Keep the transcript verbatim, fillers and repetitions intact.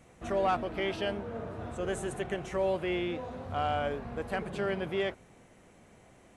Control application. So this is to control the, uh, the temperature in the vehicle.